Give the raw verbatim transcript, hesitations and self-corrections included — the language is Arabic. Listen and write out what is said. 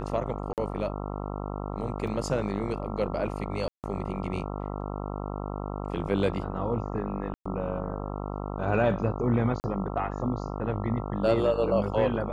تدفع رقم خرافي، لا ممكن مثلا اليوم يتأجر بألف جنيه أو ألف ومئتين جنيه في الفيلا دي. انا قلت ان ال- هلاقي هتقول لي مثلا بتاع خمس ست آلاف جنيه في لا الليله لا لا لا لما خالص فيلا بقى